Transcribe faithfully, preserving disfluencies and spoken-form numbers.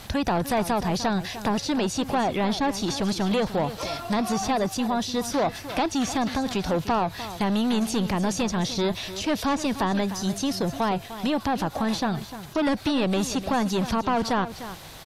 推倒在灶台上，导致煤气罐燃烧起熊熊烈火。男子吓得惊慌失措，赶紧向当局投报。两名民警赶到现场时，却发现阀门已经损坏，没有办法关上。为了避免煤气罐引发爆炸，